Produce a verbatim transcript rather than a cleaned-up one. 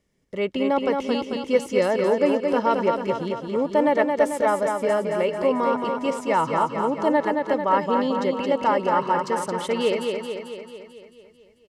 रेटिनापैथी इत्यस्य रोगयुक्तः व्यक्तिः नूतनरक्तस्रावस्य ग्लैकोमा इत्यस्याः नूतनरक्तवाहिनी जटिलतायाः च संशये